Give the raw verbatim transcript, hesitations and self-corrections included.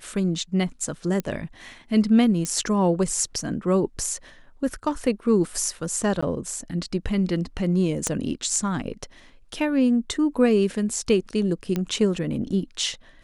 fringed nets of leather, and many straw wisps and ropes, with Gothic roofs for saddles and dependent panniers on each side, carrying two grave and stately-looking children in each,